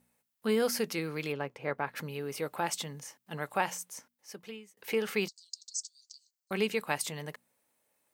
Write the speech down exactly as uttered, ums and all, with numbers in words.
We also do really like to hear back from you with your questions and requests, so please feel free to or leave your question in the